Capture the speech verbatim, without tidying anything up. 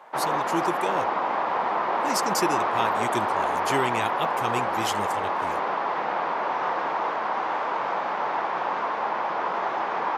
On the truth of God. Please consider the part you can play during our upcoming Visionathon appeal.